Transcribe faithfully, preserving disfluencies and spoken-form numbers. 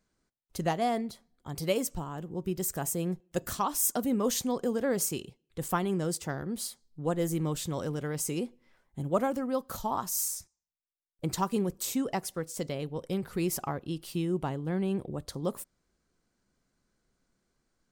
To that end, on today's pod, we'll be discussing the costs of emotional illiteracy, defining those terms, what is emotional illiteracy, and what are the real costs. In talking with two experts today, we'll increase our E Q by learning what to look for